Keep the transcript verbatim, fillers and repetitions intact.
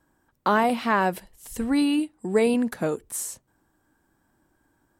I have three raincoats.